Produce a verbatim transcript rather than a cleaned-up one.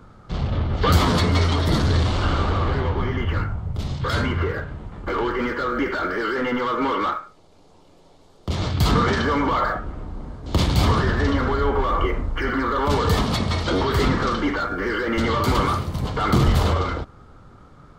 Звук увеличен. Пробитие. Гусеница сбита. Движение невозможно. Поврежден бак. Повреждение боеукладки. Чуть не взорвалось. Гусеница сбита. Движение невозможно. Танк уничтожен.